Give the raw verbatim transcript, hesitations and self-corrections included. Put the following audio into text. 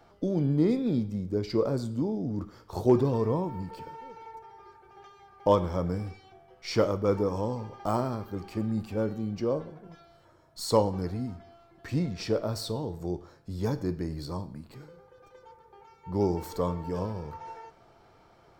او نمیدیدش و از دور خدا را میکرد. آن همه شعبده ها عقل که میکرد اینجا، سامری پیش عصا و ید بیضا میکرد. گفت آن یار